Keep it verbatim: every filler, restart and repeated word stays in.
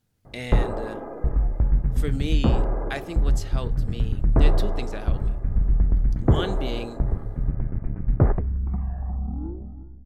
And uh, for me, I think what's helped me, there are two things that helped me. One being